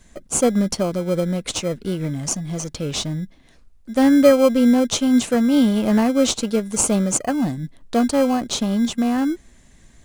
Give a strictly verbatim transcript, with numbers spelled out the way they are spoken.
said Matilda with a mixture of eagerness and hesitation. "Then there will be no change for me, and I wish to give the same as Ellen. Don't I want change, ma'am?"